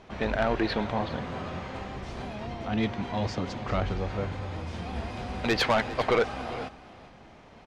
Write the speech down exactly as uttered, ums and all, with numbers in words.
Fucking Audi's gone past me. I need all sorts of crashes off here. I need swag, I've got it.